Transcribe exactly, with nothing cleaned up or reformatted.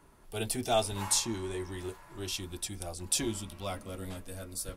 But in two thousand two, they re reissued the two thousand twos with the black lettering like they had in the seventies.